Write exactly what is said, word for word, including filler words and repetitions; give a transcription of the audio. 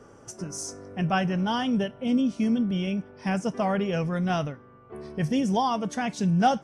and by denying that any human being has authority over another. If these law of attraction nuts